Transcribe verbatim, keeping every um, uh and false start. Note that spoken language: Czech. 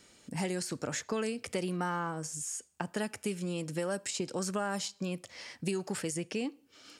Heliosu pro školy, který má zatraktivnit, vylepšit, ozvláštnit výuku fyziky.